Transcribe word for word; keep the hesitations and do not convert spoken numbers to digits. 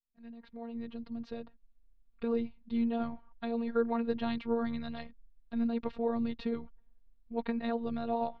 And the next morning the gentleman said, "Billy, do you know, I only heard one of the giants roaring in the night, and the night before only two. What can ail them at all?"